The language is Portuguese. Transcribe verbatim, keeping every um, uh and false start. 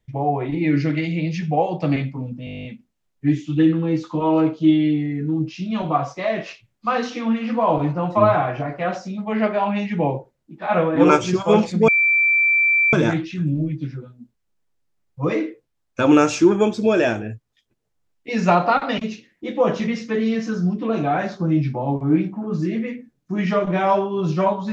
Futebol aí, eu joguei handball também por um tempo. Eu estudei numa escola que não tinha o basquete, mas tinha o handball. Então eu falei, ah, já que é assim, eu vou jogar um handball. E, cara, eu na chuva, vamos me diverti muito jogando. Oi? Estamos na chuva, vamos se molhar, né? Exatamente. E, pô, tive experiências muito legais com handball. Eu, inclusive, fui jogar os jogos